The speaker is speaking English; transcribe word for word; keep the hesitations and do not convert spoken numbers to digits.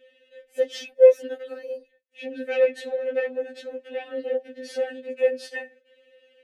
That she wasn't afraid. She was very tall and I would have told Clara that we decided against it.